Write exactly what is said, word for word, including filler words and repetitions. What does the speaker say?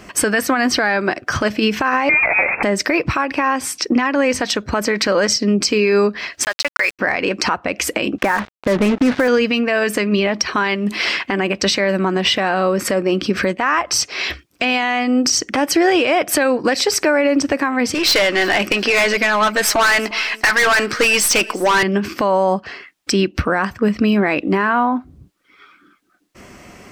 So this one is from Cliffy Five. It says, great podcast. Natalie is such a pleasure to listen to. Such a great variety of topics and guests. So thank you for leaving those. I mean a ton, and I get to share them on the show. So thank you for that. And that's really it. So let's just go right into the conversation. And I think you guys are going to love this one. Everyone, please take one full deep breath with me right now.